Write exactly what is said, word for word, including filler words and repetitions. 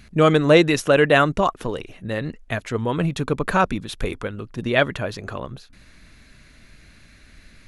Norman laid this letter down thoughtfully, and then, after a moment, he took up a copy of his paper and looked through the advertising columns.